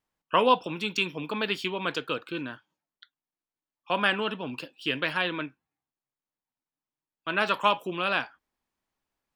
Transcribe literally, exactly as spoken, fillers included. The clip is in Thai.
เพราะว่าผมจริงๆผมก็ไม่ได้คิดว่ามันจะเกิดขึ้นนะเพราะแมนนวลที่ผมเขียนไปให้มันมันน่าจะครอบคลุมแล้วแหละ